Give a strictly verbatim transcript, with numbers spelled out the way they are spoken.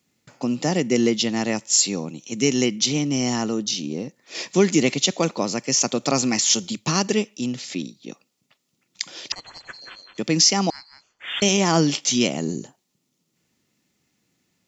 Raccontare delle generazioni e delle genealogie vuol dire che c'è qualcosa che è stato trasmesso di padre in figlio. Pensiamo a Shealtiel.